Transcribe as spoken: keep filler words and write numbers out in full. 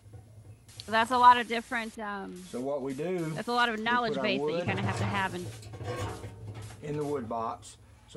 That's a lot of different. Um, so what we do? That's a lot of knowledge base that you kind of have to have in. In the wood box.